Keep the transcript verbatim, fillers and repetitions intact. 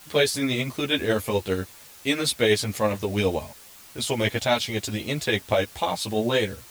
placing the included air filter in the space in front of the wheel well. This will make attaching it to the intake pipe possible later.